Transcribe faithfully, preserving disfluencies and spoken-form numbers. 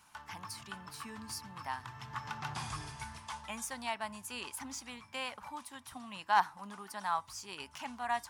간추린 주요 뉴스입니다. 앤소니 알바니지 삼십일 대 호주 총리가 오늘 오전 아홉 시 캔버라